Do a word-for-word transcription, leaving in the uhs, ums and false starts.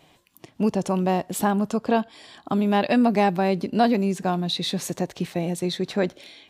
mutatom be számotokra, ami már önmagában egy nagyon izgalmas és összetett kifejezés, úgyhogy